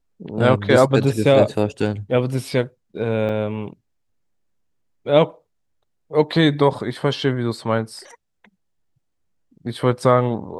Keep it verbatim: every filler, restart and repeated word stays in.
Ja, Ja, okay, das aber könnte das ich ist mir vielleicht ja, vorstellen. ja, aber das ist ja, ähm, ja, okay, doch, ich verstehe, wie du es meinst. Ich wollte sagen,